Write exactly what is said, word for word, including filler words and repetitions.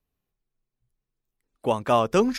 广告登